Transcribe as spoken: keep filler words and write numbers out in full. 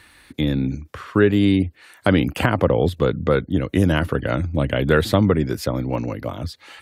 in pretty, I mean, capitals, but, but you know, in Africa, like I, there's somebody that's selling one-way glass.